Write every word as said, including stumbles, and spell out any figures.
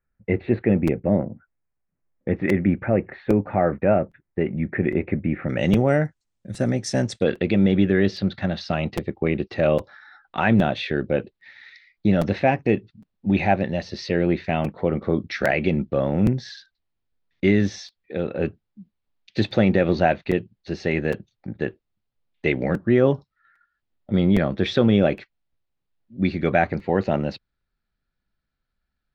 it's just going to be a bone. It's, it'd be probably so carved up that you could, it could be from anywhere, if that makes sense. But again, maybe there is some kind of scientific way to tell. I'm not sure, but you know, the fact that we haven't necessarily found quote unquote dragon bones is a, a, just playing devil's advocate to say that that they weren't real. I mean, you know, there's so many, like, we could go back and forth on this.